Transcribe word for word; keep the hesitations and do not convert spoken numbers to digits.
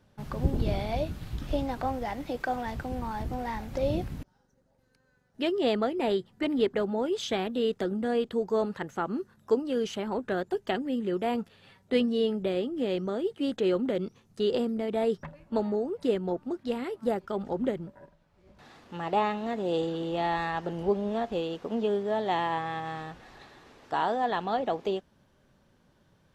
Cũng dễ, khi nào con rảnh thì con lại con ngồi con làm tiếp. Với nghề mới này, doanh nghiệp đầu mối sẽ đi tận nơi thu gom thành phẩm, cũng như sẽ hỗ trợ tất cả nguyên liệu đan. Tuy nhiên, để nghề mới duy trì ổn định, chị em nơi đây mong muốn về một mức giá gia công ổn định. Mà đan thì bình quân thì cũng như là cỡ là mới đầu tiên.